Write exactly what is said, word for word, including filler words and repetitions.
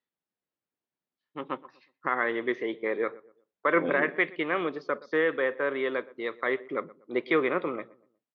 हाँ, ये भी सही कह रहे हो। पर ब्रैड पिट की ना मुझे सबसे बेहतर ये लगती है फाइट क्लब, देखी होगी ना तुमने?